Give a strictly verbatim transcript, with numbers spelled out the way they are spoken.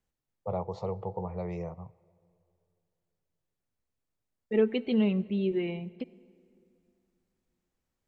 para gozar un poco más la vida, ¿no? Pero ¿qué te lo impide? ¿Qué